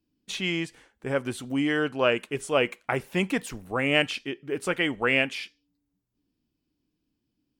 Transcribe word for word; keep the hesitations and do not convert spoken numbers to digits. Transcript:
cheese. They have this weird, like, it's like, I think it's ranch. It, it's like a ranch